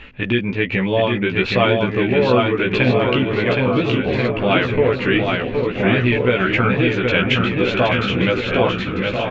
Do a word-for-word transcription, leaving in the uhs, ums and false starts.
It didn't take him long to decide that the Lord would intend to keep a visible supply of poetry, and he had better turn his attention to the stocks and methodology.